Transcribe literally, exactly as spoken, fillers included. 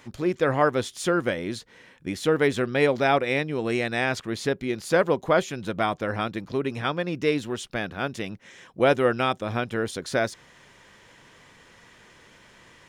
complete their harvest surveys. These surveys are mailed out annually and ask recipients several questions about their hunt, including how many days were spent hunting, whether or not the hunter successful.